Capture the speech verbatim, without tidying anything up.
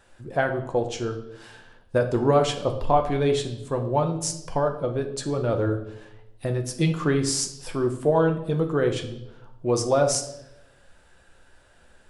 agriculture, that the rush of population from one part of it to another and its increase through foreign immigration was less